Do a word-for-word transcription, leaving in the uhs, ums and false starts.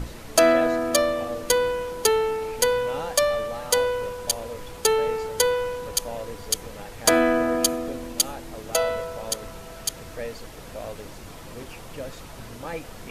Which just might be